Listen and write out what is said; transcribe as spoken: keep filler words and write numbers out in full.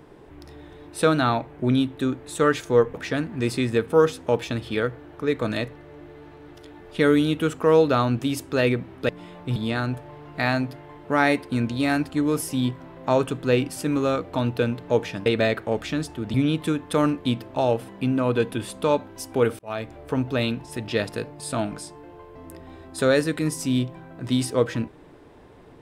So now we need to search for option. This is the first option here. Click on it. Here you need to scroll down this play, play in the end, and right in the end you will see how to play similar content option. Playback options to the, you need to turn it off in order to stop Spotify from playing suggested songs. So as you can see, this option